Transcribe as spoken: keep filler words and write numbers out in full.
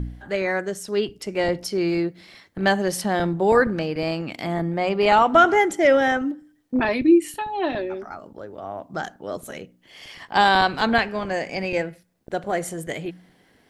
there this week to go to the Methodist Home board meeting, and maybe I'll bump into him. Maybe so. I probably won't, but we'll see. Um, I'm not going to any of the places that he